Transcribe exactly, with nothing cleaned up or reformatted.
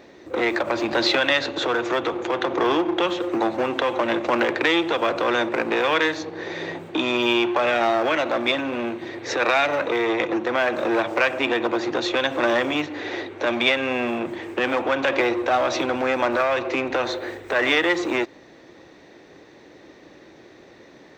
Eh, capacitaciones sobre foto, fotoproductos en conjunto con el Fondo de Crédito para todos los emprendedores y para, bueno, también cerrar eh, el tema de las prácticas y capacitaciones con ADEMIS. También me doy cuenta que estaba siendo muy demandado distintos talleres y